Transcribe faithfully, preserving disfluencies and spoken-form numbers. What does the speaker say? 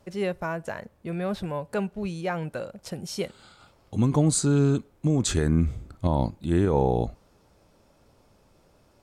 技的发展有没有什么更不一样的呈现？我们公司目前、哦、也有